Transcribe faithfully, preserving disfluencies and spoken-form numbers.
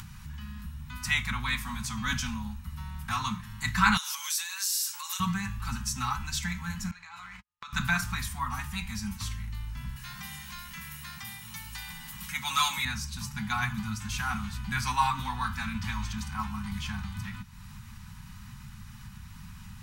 take it away from its original element. It kind of loses a little bit because it's not in the street when it's in the gallery. But the best place for it, I think, is in the street. People know me as just the guy who does the shadows. There's a lot more work that entails just outlining a shadow and taking